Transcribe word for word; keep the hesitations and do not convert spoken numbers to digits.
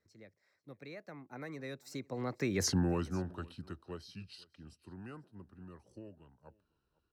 но при этом она не дает всей полноты. Если мы возьмем какие-то классические инструменты, например, Hogan,